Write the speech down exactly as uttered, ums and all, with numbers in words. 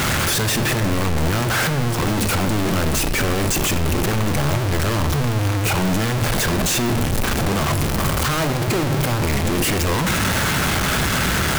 투자 실패율은 뭐냐? 거의 경제에만 지표에 집중이기 때문이다. 그래서 경제, 정치, 문화 다 엮여있다. 이렇게 해서